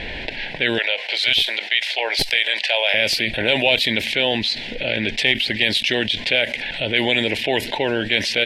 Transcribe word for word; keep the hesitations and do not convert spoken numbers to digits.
they were in a position to beat Florida State in Tallahassee. And then watching the films uh, and the tapes against Georgia Tech, uh, they went into the fourth quarter against that